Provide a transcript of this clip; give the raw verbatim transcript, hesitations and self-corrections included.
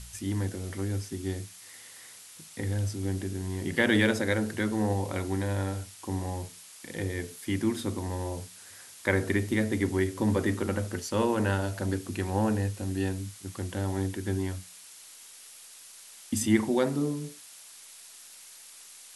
encima y todo el rollo, así que era súper entretenido. Y claro, y ahora sacaron creo como algunas como eh, features o como características de que podéis combatir con otras personas, cambiar Pokémones también. Lo encontraba muy entretenido. ¿Y sigue jugando?